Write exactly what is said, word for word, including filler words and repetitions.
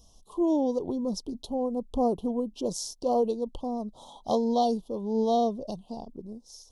Cruel that we must be torn apart who were just starting upon a life of love and happiness.